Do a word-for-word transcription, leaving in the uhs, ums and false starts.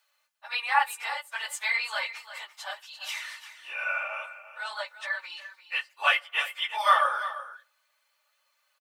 I mean, yeah, it's good, but it's very, like, Kentucky. Yeah. Real, like, derby. It, like, if people are